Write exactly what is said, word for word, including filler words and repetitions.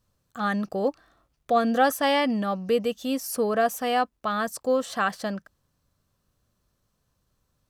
आनको पन्ध्र सय नब्बेदेखि सोह्र सय पाँचको शासनकालमा